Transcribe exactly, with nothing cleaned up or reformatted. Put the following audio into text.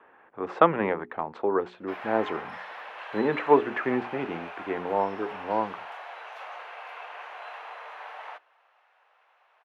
The summoning of the council rested with Mazarin, and the intervals between his meetings became longer and longer.